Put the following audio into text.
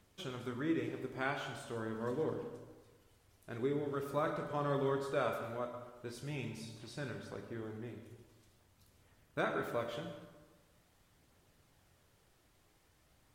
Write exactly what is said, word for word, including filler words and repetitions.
Of the reading of the Passion story of our Lord. And we will reflect upon our Lord's death and what this means to sinners like you and me. That reflection